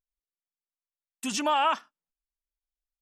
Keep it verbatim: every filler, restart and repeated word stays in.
뜨지 마!